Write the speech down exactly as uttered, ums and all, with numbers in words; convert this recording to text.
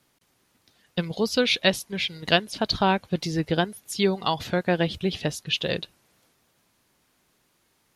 Im russisch-estnischen Grenzvertrag wird diese Grenzziehung auch völkerrechtlich festgestellt.